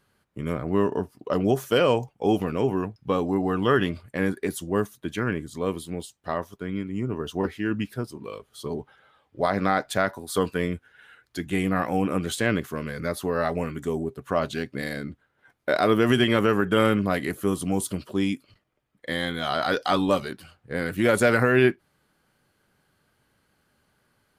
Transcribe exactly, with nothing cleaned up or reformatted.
you know, and we're and we'll fail over and over, but we're we're learning, and it, it's worth the journey because love is the most powerful thing in the universe. We're here because of love, so why not tackle something to gain our own understanding from it? And that's where I wanted to go with the project. And out of everything I've ever done, like, it feels the most complete, and I I love it. And if you guys haven't heard it,